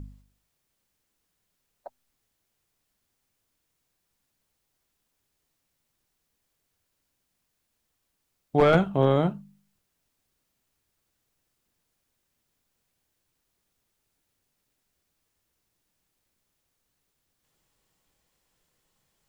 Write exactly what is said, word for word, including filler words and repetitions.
Ouais, ouais, ouais.